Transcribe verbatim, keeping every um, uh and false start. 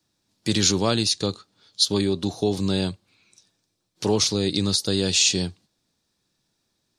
переживались как свое духовное прошлое и настоящее.